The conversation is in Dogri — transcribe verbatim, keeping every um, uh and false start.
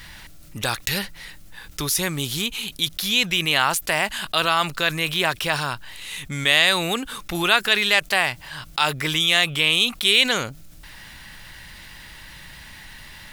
डाक्टर, तुसें मिगी इक्कियें दिनें आस्तै अराम करने गी आखेआ हा। में हून पूरा करी लैता ऐ। अगलियां गैईं केह् न?